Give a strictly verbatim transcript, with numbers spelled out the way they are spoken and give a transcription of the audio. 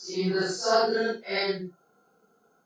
in the southern end